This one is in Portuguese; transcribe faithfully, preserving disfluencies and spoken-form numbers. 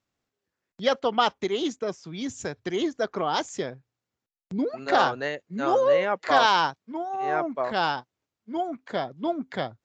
Ia tomar três da Suíça? Três da Croácia? Nunca! Não, né? Não, nunca! Nem a pau. Nunca! Nem a pau. Nunca! Nunca!